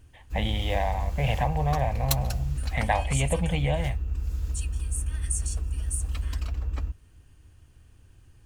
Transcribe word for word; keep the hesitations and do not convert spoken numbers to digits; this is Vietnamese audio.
Tại vì uh, cái hệ thống của nó là nó hàng đầu thế giới, tốt nhất thế giới à.